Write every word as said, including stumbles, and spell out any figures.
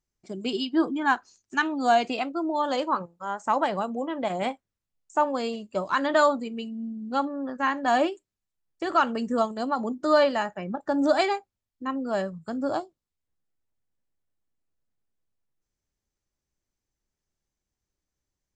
chuẩn bị, ví dụ như là năm người thì em cứ mua lấy khoảng sáu bảy gói bún em để, xong rồi kiểu ăn ở đâu thì mình ngâm ra ăn đấy. Chứ còn bình thường nếu mà bún tươi là phải mất cân rưỡi đấy, năm người khoảng cân rưỡi.